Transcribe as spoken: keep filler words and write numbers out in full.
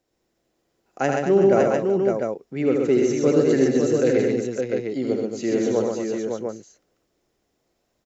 I have no doubt, I have no doubt we will face further challenges ahead, ahead even serious ones. Serious ones.